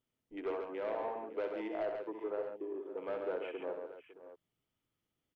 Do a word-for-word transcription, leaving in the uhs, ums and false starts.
ایرانیان ولی عرض بکنم که من در شناخت